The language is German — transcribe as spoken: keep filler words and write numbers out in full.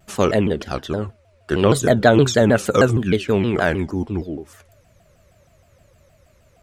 vollendet hatte, genoss er dank seiner Veröffentlichungen einen guten Ruf.